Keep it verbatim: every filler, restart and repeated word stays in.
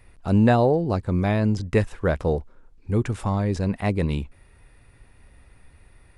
A knell, like a man's death rattle, notifies an agony.